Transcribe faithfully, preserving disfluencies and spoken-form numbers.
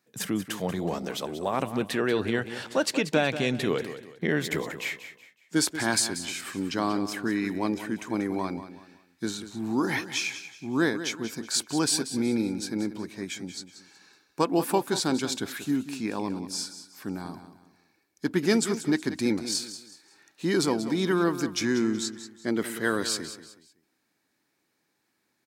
through twenty-one. There's a lot of material here. Let's get back into it. Here's George. This passage from John three, one through twenty-one is rich, rich with explicit meanings and implications. But we'll focus on just a few key elements for now. It begins with Nicodemus. He is a leader of the Jews and a Pharisee.